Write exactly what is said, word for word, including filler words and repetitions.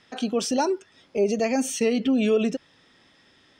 কি করছিলাম, এই যে দেখেন সেই টু ইওলিতে